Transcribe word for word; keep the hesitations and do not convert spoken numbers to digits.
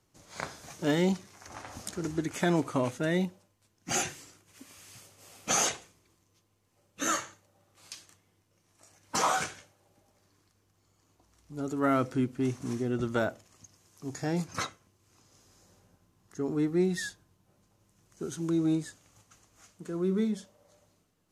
Eh? Got a bit of kennel cough, eh? Another hour poopy and go to the vet. Okay? Do you want wee-wees? Got some wee-wees? You got wee-wees?